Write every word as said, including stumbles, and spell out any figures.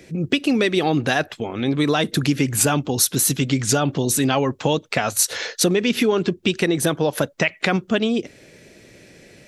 Picking maybe on that one, and we like to give examples, specific examples in our podcasts. So maybe if you want to pick an example of a tech company